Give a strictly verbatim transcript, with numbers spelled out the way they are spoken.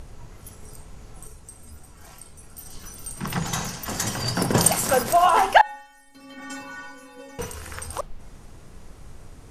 Yes, good boy!